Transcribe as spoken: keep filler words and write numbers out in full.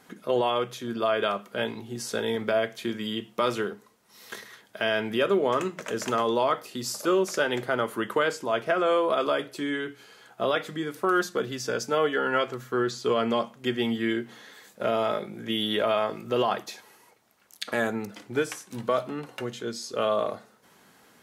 allowed to light up, and he's sending him back to the buzzer. And the other one is now locked. He's still sending kind of requests like, hello, I like to I like to be the first, but he says, no, you're not the first, so I'm not giving you uh, the um, the light. And this button, which is uh,